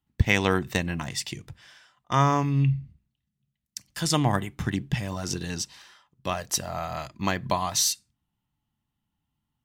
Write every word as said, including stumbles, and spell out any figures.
paler than an ice cube. Um, because I'm already pretty pale as it is. But uh, my boss